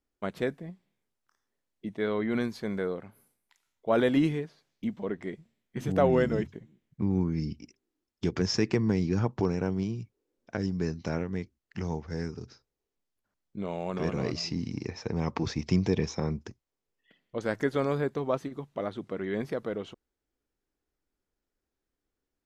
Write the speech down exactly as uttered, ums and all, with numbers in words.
machete y te doy un encendedor. ¿Cuál eliges y por qué? Ese está bueno, Uy, ¿viste? uy. Yo pensé que me ibas a poner a mí a inventarme los objetos, No, no, pero no, ahí no. sí, esa me la pusiste interesante. O sea, es que son objetos básicos para la supervivencia, pero son